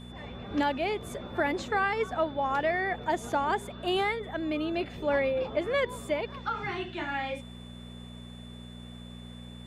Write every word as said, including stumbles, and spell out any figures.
Nuggets, French fries, a water, a sauce, and a mini McFlurry. Isn't that sick? All right, guys.